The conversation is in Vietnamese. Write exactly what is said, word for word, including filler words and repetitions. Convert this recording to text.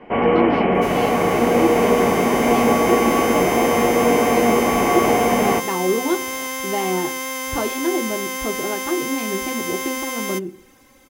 đầu luôn á. Và thời gian đó thì mình thật sự là có những ngày mình xem một bộ phim xong là mình